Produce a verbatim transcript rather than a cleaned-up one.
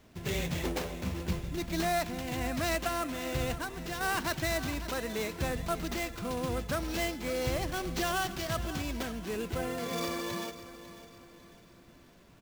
निकले हैं मैदान में हम जहाँ हथेली पर लेकर, अब देखो दम लेंगे हम जाके अपनी मंजिल पर।